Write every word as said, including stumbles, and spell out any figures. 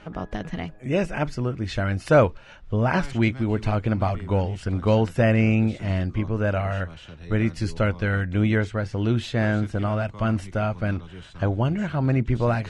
about that today. Yes, absolutely, Sharon. So last week we were talking about goals and goal setting and people that are ready to start their New Year's resolutions and all that fun stuff. And I wonder how many people actually